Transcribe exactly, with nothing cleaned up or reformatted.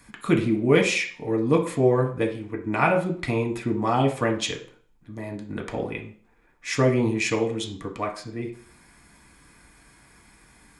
could he wish or look for that he would not have obtained through my friendship? Demanded Napoleon, shrugging his shoulders in perplexity.